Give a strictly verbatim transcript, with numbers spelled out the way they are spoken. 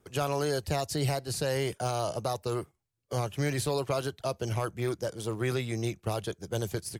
John Aleotazi had to say uh, about the uh, community solar project up in Hart Butte. That was a really unique project that benefits the